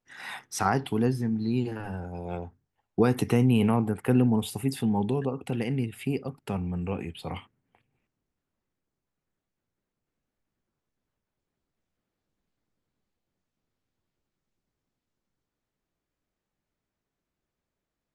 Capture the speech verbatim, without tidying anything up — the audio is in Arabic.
ساعات، ولازم ليه آه، وقت تاني نقعد نتكلم ونستفيد في الموضوع ده اكتر، لان فيه اكتر من رأي بصراحة.